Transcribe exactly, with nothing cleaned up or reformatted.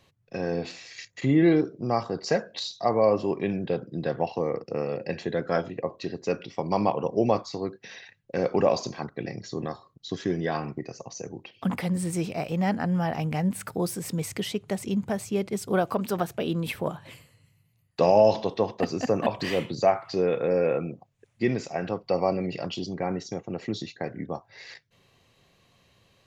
Äh, viel nach Rezept, aber so in der in der Woche, äh, entweder greife ich auf die Rezepte von Mama oder Oma zurück, äh, oder aus dem Handgelenk. So nach so vielen Jahren geht das auch sehr gut. Und können Sie sich erinnern an mal ein ganz großes Missgeschick, das Ihnen passiert ist, oder kommt so was bei Ihnen nicht vor? Doch, doch, doch, das ist dann auch dieser besagte, ähm, Guinness-Eintopf. Da war nämlich anschließend gar nichts mehr von der Flüssigkeit über.